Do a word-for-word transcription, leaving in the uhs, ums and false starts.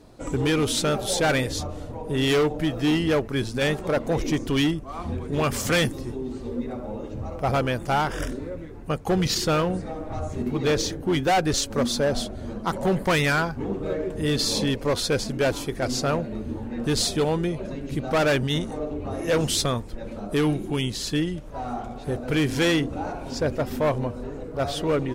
Primeiro Santo Cearense. E eu pedi ao presidente para constituir uma frente parlamentar, uma comissão que pudesse cuidar desse processo, acompanhar esse processo de beatificação desse homem que para mim é um santo. Eu o conheci, é, privei, de certa forma, da sua